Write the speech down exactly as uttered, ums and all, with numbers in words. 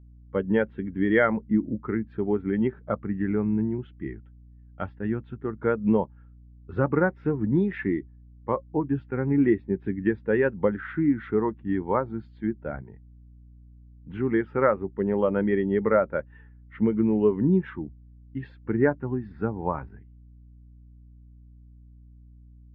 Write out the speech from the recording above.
Подняться к дверям и укрыться возле них определенно не успеют. Остается только одно — забраться в ниши по обе стороны лестницы, где стоят большие широкие вазы с цветами. Джулия сразу поняла намерение брата, шмыгнула в нишу и спряталась за вазой.